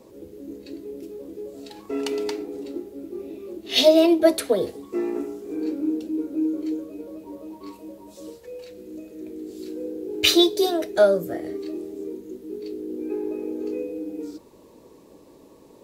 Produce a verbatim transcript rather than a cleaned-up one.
Hidden between. Peeking over.